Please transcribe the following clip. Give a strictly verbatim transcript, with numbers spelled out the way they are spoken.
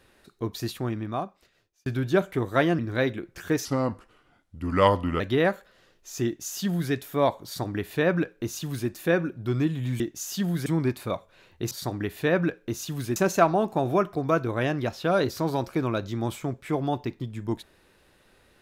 Obsession M M A, c'est de dire que Ryan a une règle très simple de l'art de la guerre, c'est si vous êtes fort, semblez faible, et si vous êtes faible, donnez l'illusion si vous êtes d'être fort. Et semblez faible, et si vous êtes... Sincèrement, quand on voit le combat de Ryan Garcia, et sans entrer dans la dimension purement technique du boxe,